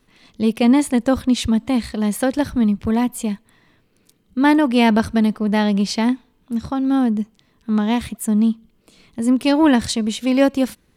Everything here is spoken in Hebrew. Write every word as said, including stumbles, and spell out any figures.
להיכנס לתוך נשמתך, לעשות לך מניפולציה. מה נוגע בך בנקודה רגישה? נכון מאוד, המראה החיצוני. אז הם קראו לך שבשביל להיות יפה,